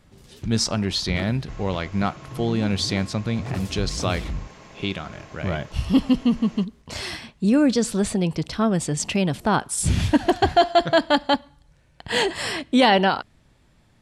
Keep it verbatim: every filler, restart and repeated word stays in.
misunderstand or like not fully understand something and just like hate on it, right? Right. You were just listening to Thomas's train of thoughts. Yeah, no.